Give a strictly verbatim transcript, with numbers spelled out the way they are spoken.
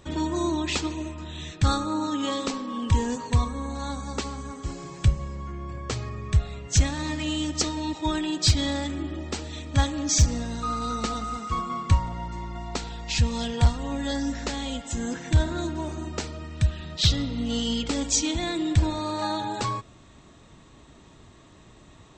不说高远的话，家里纵火你全拦下，说老人孩子和我是你的牵挂。